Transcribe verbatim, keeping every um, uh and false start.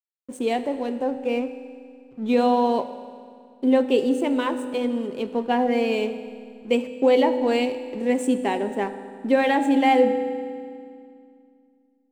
Sí, ya te cuento que yo lo que hice más en épocas de, de escuela fue recitar. O sea, yo era así la del